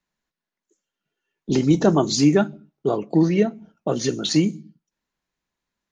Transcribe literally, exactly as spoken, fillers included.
Limita amb Alzira, l'Alcúdia, Algemesí.